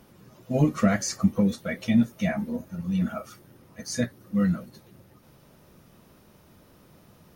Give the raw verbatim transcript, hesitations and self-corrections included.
All tracks composed by Kenneth Gamble and Leon Huff, except where noted.